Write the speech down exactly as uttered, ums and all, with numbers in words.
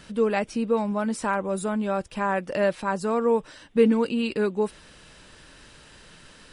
دولتی به عنوان سربازان یاد کرد، فضا رو به نوعی گفت